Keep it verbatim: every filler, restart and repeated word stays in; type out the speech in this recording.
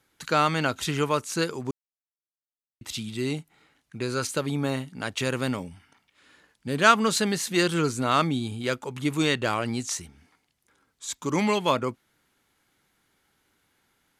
Potkáme na křižovatce u třídy, kde zastavíme na červenou. Nedávno se mi svěřil známý, jak obdivuje dálnici. Z Krumlova do